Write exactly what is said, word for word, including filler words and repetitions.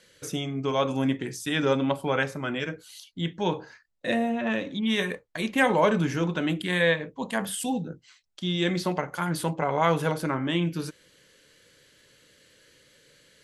assim, do lado do N P C, do lado de uma floresta maneira. E, pô, é, e é, aí tem a lore do jogo também, que é, pô, que é absurda. Que é missão pra cá, missão pra lá, os relacionamentos.